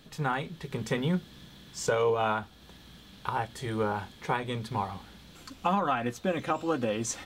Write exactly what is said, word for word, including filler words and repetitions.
tonight to continue, so uh, I'll have to uh, try again tomorrow. All right, it's been a couple of days.